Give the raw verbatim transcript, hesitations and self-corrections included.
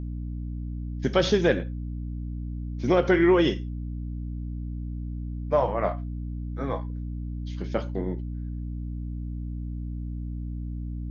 C'est pas chez elle. Sinon, elle paie le loyer. Non, voilà. Non, non. Je préfère qu'on